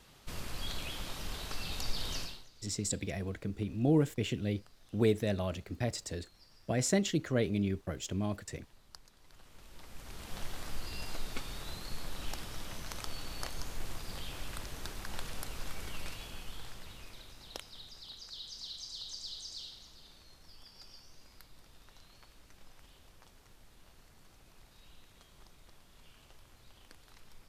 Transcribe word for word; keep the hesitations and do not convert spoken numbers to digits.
businesses to be able to compete more efficiently with their larger competitors by essentially creating a new approach to marketing.